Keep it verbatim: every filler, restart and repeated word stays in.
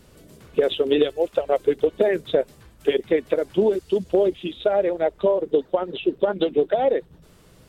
che assomiglia molto a una prepotenza, perché tra due tu puoi fissare un accordo quando, su quando giocare,